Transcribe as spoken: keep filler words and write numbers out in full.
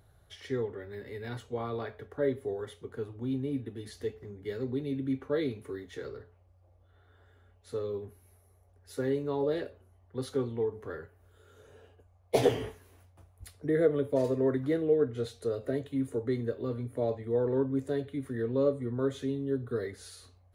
children, and, and that's why I like to pray for us, because we need to be sticking together. We need to be praying for each other. So, saying all that, let's go to the Lord in prayer. Dear Heavenly Father, Lord, again, Lord, just uh, thank you for being that loving Father you are. Lord, we thank you for your love, your mercy, and your grace.